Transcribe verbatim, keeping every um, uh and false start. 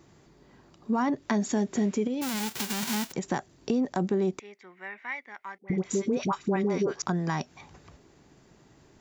One uncertainty many people have is the inability to verify the authenticity of websites online.